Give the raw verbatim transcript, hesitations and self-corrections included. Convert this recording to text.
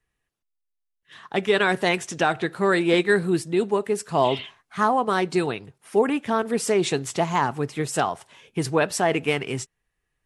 Again, our thanks to Doctor Corey Yeager, whose new book is called How Am I Doing? forty Conversations to Have with Yourself. His website again is